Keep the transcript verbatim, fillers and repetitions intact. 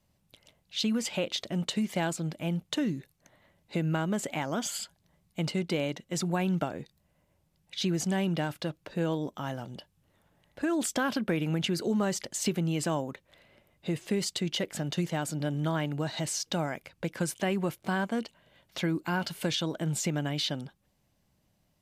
She was hatched in two thousand two. Her mum is Alice and her dad is Wainbow. She was named after Pearl Island. Pearl started breeding when she was almost seven years old. Her first two chicks in two thousand nine were historic because they were fathered through artificial insemination.